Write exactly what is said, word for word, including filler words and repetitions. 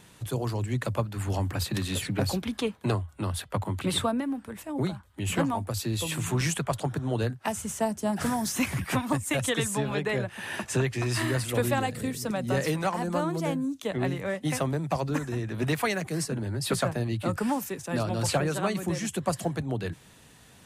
Aujourd'hui capable de vous remplacer des essuie-glaces. C'est pas compliqué. Non, non, c'est pas compliqué. Mais soi-même, on peut le faire ou oui, pas? Oui, bien sûr. Remplacer. Il faut juste pas se tromper de modèle. Ah, c'est ça. Tiens, comment on sait, comment on sait quel est le bon modèle? Que, C'est vrai que les essuie-glaces. Je peux faire la cruche ce matin. Il y a énormément ah bon, de modèles. Yannick. Oui. Allez, ouais. Ils sont même par deux. Des, des fois, il y en a qu'un seul même hein, sur c'est certains ça. véhicules. Alors, comment on sait ça? Non, non, sérieusement, il faut juste pas se tromper de modèle.